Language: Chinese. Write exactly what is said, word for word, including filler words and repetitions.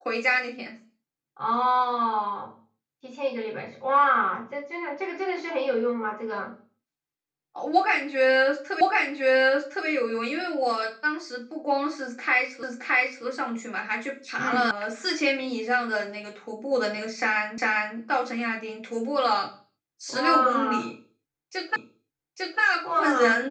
回家那天。哦，提前一个礼拜是哇，这真的这个真的是很有用吗？这个？我感觉特别，我感觉特别有用，因为我当时不光是开车开车上去嘛，还去爬嗯了四千米以上的那个徒步的那个山山，稻城亚丁徒步了十六公哇里，就大就大部分哇人